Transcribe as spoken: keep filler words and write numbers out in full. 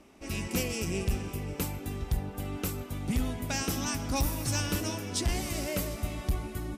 Che più bella cosa non c'è.